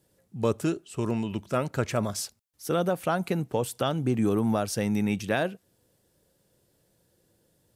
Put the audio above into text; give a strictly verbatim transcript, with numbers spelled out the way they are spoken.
Batı sorumluluktan kaçamaz. Sırada Frankenpost'tan bir yorum var sayın dinleyiciler.